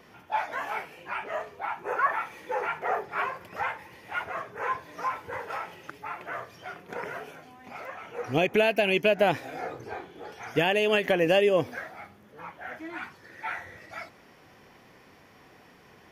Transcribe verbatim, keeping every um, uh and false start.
No hay plata, no hay plata. Ya leímos el calendario.